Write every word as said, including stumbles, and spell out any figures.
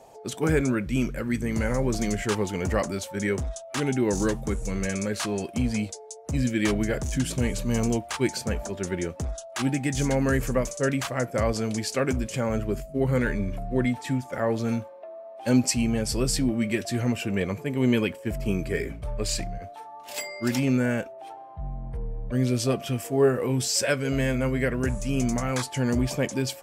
let's go ahead and redeem everything, man. I wasn't even sure if I was gonna drop this video. We're gonna do a real quick one, man. Nice little easy easy video. We got two snipes, man. A little quick snipe filter video. We did get Jamal Murray for about thirty-five thousand. We started the challenge with four hundred forty-two thousand M T, man. So let's see what we get to, how much we made. I'm thinking we made like fifteen K. Let's see, man. Redeem that. Brings us up to four oh seven, man. Now we got to redeem Miles Turner. We sniped this